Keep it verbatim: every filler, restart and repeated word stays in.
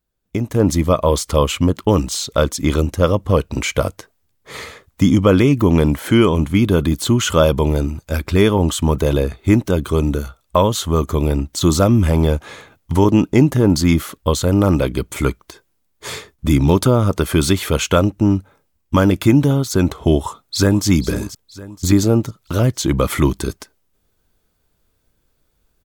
intensiver Austausch mit uns als ihren Therapeuten statt. Die Überlegungen für und wider die Zuschreibungen, Erklärungsmodelle, Hintergründe, Auswirkungen, Zusammenhänge wurden intensiv auseinandergepflückt. Die Mutter hatte für sich verstanden, meine Kinder sind hochsensibel, sie sind reizüberflutet.